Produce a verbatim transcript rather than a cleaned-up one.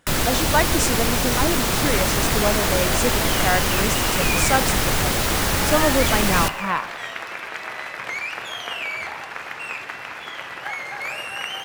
I should like to see them because I am curious as to whether they exhibit the characteristics of the subsequent ones, some of which I now have.